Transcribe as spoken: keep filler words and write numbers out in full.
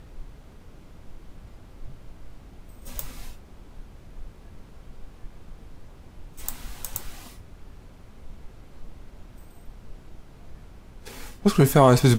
Je pense que je vais faire un espèce de